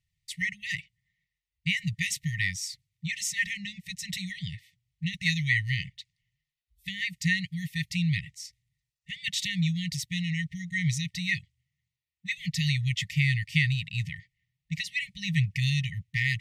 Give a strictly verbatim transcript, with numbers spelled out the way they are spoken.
It's right away. And the best part is, you decide how Noom fits into your life, not the other way around. Five, ten, or fifteen minutes. How much time you want to spend on our program is up to you. We won't tell you what you can or can't eat either, because we don't believe in good or bad